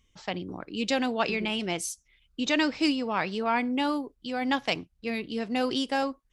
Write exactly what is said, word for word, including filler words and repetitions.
anymore. You don't know what your name is. You don't know who you are. You are no, you are nothing. You're, you have no ego.